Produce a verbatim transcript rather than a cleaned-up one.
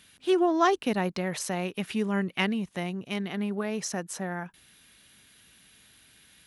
"He will like it, I dare say, if you learn anything in any way," said Sarah.